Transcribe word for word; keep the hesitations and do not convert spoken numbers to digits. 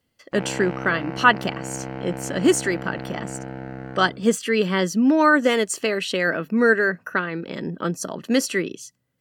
a true crime podcast. It's a history podcast. But history has more than its fair share of murder, crime, and unsolved mysteries.